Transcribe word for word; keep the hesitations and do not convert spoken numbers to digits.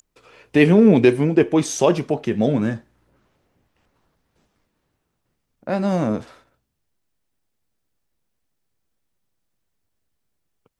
Teve um, teve um depois só de Pokémon, né? É, não.